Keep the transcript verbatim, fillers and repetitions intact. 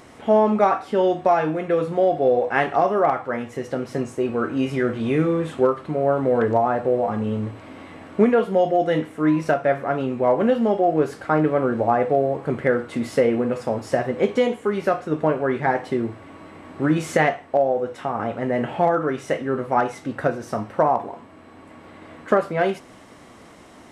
Palm got killed by Windows Mobile and other operating systems since they were easier to use, worked more, more reliable. I mean, Windows Mobile didn't freeze up every... I mean, while Windows Mobile was kind of unreliable compared to, say, Windows Phone seven, it didn't freeze up to the point where you had to reset all the time and then hard reset your device because of some problem. Trust me, I used